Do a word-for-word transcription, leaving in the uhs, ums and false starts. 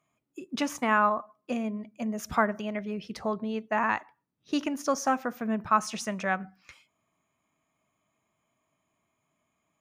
just now in in this part of the interview, he told me that he can still suffer from imposter syndrome.